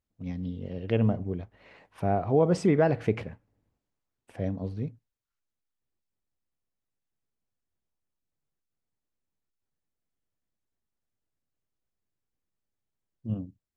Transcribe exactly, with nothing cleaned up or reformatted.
يعني غير مقبولة. فهو بس بيبيع لك فكرة. فاهم قصدي؟ مم.